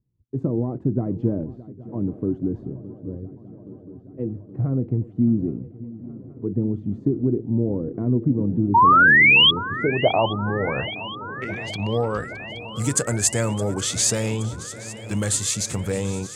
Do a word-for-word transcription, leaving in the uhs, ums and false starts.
it's a lot to digest on the first listen, right? And it's kind of confusing. But then once you sit with it more, I know people don't do this a lot anymore, but once you sit with the album more, it's more, you get to understand more what she's saying, the message she's conveying.